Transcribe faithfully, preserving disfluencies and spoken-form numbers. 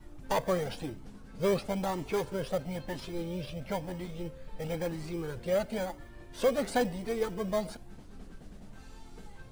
apo jo shtim. Dhe u shpëndam qoftë me shtatë mijë e pesëqind e njëjin, qoftë me ligjin e legalizimit e tjera tjera. Sot e kësaj dite ja përbalë